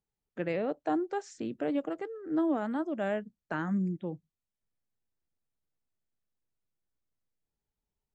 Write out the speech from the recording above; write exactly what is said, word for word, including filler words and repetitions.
creo tanto así, pero yo creo que no van a durar tanto.